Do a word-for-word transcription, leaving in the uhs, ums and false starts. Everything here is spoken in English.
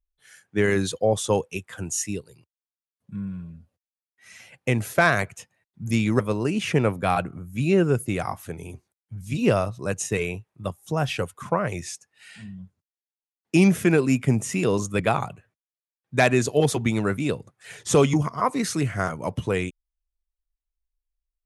there is also a concealing. Mm. In fact, the revelation of God via the theophany, via, let's say, the flesh of Christ, mm. infinitely conceals the God that is also being revealed. So you obviously have a play